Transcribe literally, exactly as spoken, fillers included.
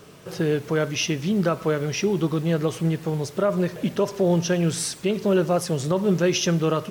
Pojawi się winda, pojawią się udogodnienia dla osób niepełnosprawnych i to w połączeniu z piękną elewacją, z nowym wejściem do ratusza